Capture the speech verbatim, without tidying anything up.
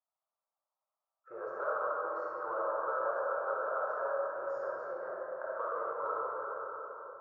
Finestral òptic situat entre la casa de planta baixa i pis senzilla, actualment quadrangular.